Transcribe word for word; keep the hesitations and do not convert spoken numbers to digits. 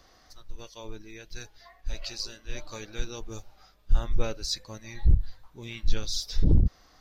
و قابلیت حک زنده کایلا را با هم بررسی کنیم. او اینجا است.